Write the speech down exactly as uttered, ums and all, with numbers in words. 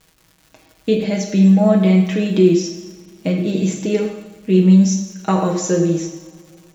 It has been more than three days, and it still remains out of service.